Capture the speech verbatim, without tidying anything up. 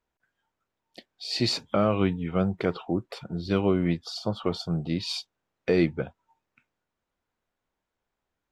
six A rue du vingt-quatre août, zéro huit, cent soixante-dix Eybe